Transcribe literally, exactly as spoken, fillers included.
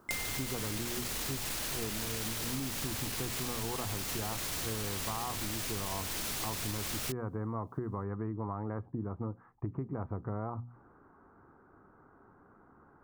kigger der lige til ni tusind seks hundrede og otteoghalvfjerds øh, varehuse og automatiserer dem og køber, jeg ved ikke hvor mange lastbiler og sådan noget. Det kan ikke lade sig gøre.